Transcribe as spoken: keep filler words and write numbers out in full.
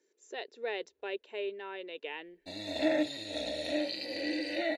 Set red by K nine again.